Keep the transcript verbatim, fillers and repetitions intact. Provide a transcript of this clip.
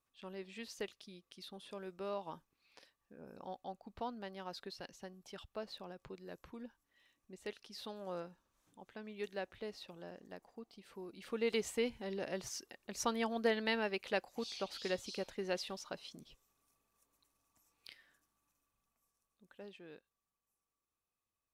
J'enlève juste celles qui, qui sont sur le bord euh, en, en coupant de manière à ce que ça, ça ne tire pas sur la peau de la poule. Mais celles qui sont euh, en plein milieu de la plaie sur la, la croûte, il faut, il faut les laisser. Elles, elles, elles s'en iront d'elles-mêmes avec la croûte lorsque la cicatrisation sera finie. Donc là, je,